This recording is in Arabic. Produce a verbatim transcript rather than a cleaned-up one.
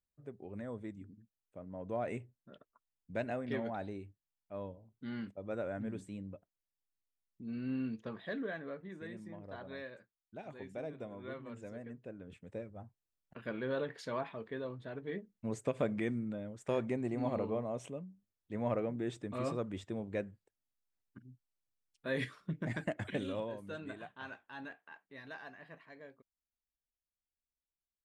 باغنيه وفيديو. فالموضوع ايه، بان قوي ان هو كبر. عليه. اه. امم. فبداوا يعملوا امم. سين بقى. امم طب حلو، يعني بقى في سين زي سين بتاع المهرجانات. الراب. لا زي خد سين بالك ده موجود من الرابرز زمان، كده. انت اللي مش متابع. خلي بالك شواحة وكده ومش عارف ايه. مصطفى الجن مصطفى الجن ليه مهرجان مو اصلا. ليه مهرجان بيشتم فيه صوت، اه. بيشتمه بجد. ايوه. اللي هو مش استنى، بيلقح. انا انا يعني لا، انا اخر حاجه